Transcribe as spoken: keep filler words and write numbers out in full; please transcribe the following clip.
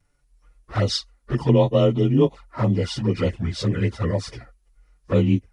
پس به کلاهبرداری و همدستی با جک میسن اعتراض کرد، ولی